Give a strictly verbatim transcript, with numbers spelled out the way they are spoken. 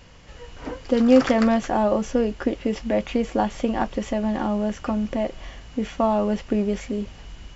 the new cameras are also equipped with batteries lasting up to Seven hours compared with four hours previously